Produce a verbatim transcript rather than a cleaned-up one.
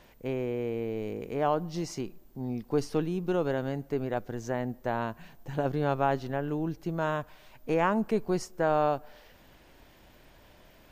e, e oggi sì, questo libro veramente mi rappresenta dalla prima pagina all'ultima, e anche questa